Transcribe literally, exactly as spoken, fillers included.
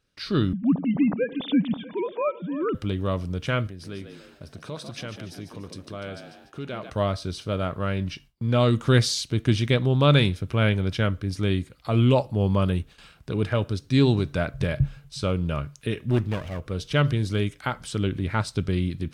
True. League rather than the Champions League, as the cost of Champions League quality players could outprice us for that range. No, Chris, because you get more money for playing in the Champions League, a lot more money that would help us deal with that debt. So no, it would not help us. Champions League absolutely has to be the